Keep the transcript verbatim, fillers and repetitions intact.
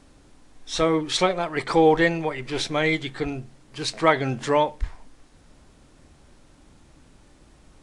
So select that recording, what you've just made. You can just drag and drop